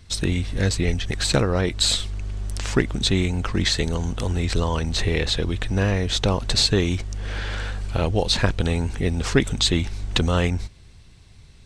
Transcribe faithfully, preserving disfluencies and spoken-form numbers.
As the, as the engine accelerates, frequency increasing on, on these lines here, so we can now start to see uh, what's happening in the frequency domain